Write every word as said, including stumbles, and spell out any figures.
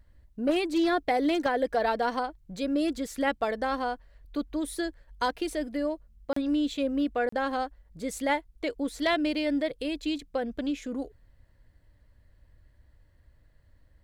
में जि'यां पैह्‌लें गल्ल करा दा हा जे में जिसलै पढ़दा हा तो तुस आक्खी सकदे ओ पंञमी छेमीं पढ़दा हा जिसलै ते उसलै मेरे अंदर एह् चीज पनपनी शुरू